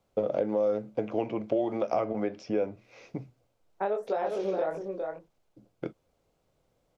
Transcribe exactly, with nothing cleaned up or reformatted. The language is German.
einmal in Grund und Boden argumentieren. Alles klar, herzlichen Dank.